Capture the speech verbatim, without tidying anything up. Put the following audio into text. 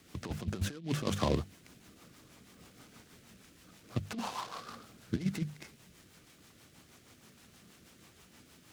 toch een penseel moet vasthouden. Maar toch weet ik